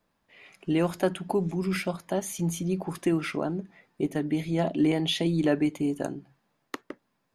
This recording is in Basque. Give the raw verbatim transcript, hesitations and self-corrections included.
Lehortatuko buru-sorta zintzilik urte osoan, eta berria lehen sei hilabeteetan.